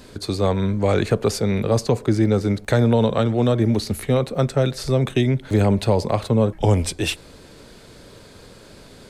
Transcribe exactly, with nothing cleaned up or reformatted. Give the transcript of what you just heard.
zusammen, weil ich habe das in Rastorf gesehen, da sind keine neunhundert Einwohner, die mussten vierhundert Anteile zusammenkriegen. Wir haben eintausendachthundert und ich